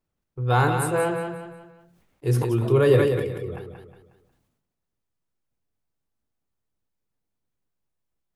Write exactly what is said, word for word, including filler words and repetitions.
Danza, escultura y arquitectura.